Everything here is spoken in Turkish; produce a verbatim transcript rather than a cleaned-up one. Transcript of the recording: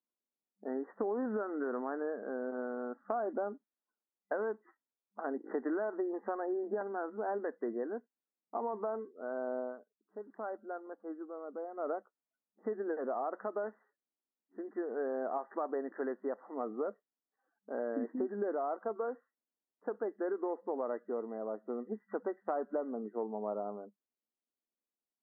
E işte o yüzden diyorum hani e, sahiden evet hani kediler de insana iyi gelmez mi? Elbette gelir. Ama ben e, kedi sahiplenme tecrübeme dayanarak kedileri arkadaş, çünkü e, asla beni kölesi yapamazlar. E, kedileri arkadaş, köpekleri dost olarak görmeye başladım. Hiç köpek sahiplenmemiş olmama rağmen.